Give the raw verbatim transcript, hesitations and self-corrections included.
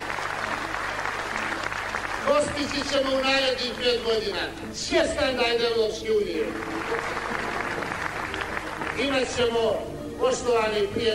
Postići ćemo u narednih pet godina sve standarde Evropske unije. Imat ćemo, poštovani prijatelji,